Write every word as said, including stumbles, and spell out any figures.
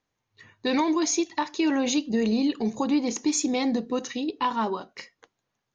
De nombreux sites archéologiques de l'île ont produit des spécimens de poterie arawak.